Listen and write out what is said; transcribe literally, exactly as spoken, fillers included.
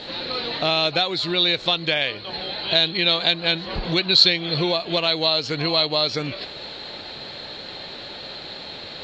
uh, that was really a fun day. And, you know, and, and witnessing who what I was and who I was. And